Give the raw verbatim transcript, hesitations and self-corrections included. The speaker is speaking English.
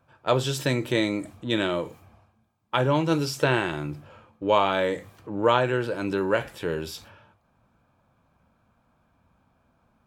I was just thinking, you know, I don't understand why writers and directors